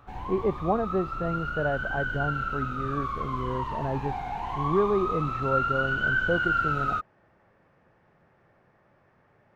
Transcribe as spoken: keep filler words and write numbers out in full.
It's one of those things that I've, I've done for years and years, and I just really enjoy going and focusing in